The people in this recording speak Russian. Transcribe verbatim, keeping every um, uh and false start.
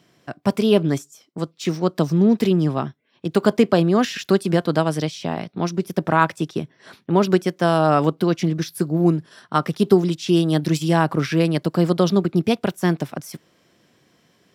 потребность вот чего-то внутреннего, и только ты поймешь, что тебя туда возвращает. Может быть, это практики, может быть, это вот ты очень любишь цигун, какие-то увлечения, друзья, окружение, только его должно быть не пять процентов от всего.